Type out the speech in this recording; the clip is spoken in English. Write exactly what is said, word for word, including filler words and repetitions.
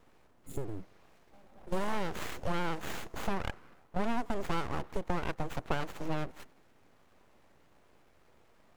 Yes, yes. So, one of the things that, like, people have been surprised to hear